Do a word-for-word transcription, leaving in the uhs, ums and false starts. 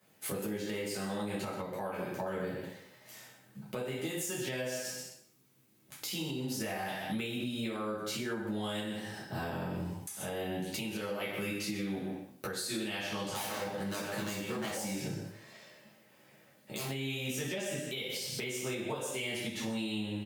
for Thursday, so I'm only going to talk about part of it, part of it. But they did suggest teams that maybe are tier one, um, and teams that are likely to pursue a national title in the upcoming football season. And they suggested ifs, basically what stands between